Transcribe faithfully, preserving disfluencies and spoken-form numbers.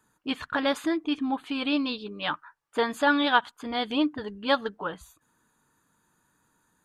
I teqla-sent i tmufirin igenni, d tansa iɣef ttnadint deg yiḍ deg wass.